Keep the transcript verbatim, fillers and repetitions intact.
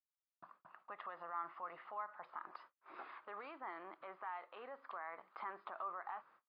which was around forty-four percent. The reason is that eta squared tends to overestimate